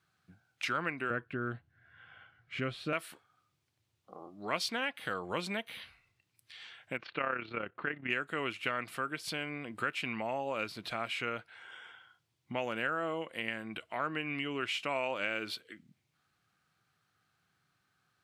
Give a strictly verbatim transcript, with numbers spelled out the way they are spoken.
German director Josef Rusnak or Rusnik. It stars uh, Craig Bierko as John Ferguson, Gretchen Mol as Natasha Molinaro, and Armin Mueller-Stahl as